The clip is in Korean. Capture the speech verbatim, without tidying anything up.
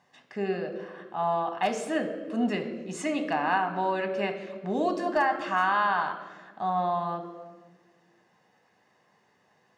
그 어, 알슨 분들 있으니까 뭐 이렇게 모두가 다 어,